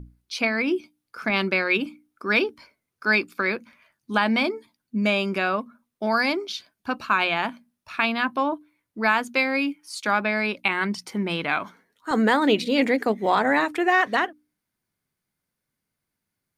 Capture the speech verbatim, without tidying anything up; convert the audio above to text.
cherry, cranberry, grape, grapefruit, lemon, mango, orange, papaya, pineapple, raspberry, strawberry, and tomato. Wow, Melanie, do you need a drink of water after that? That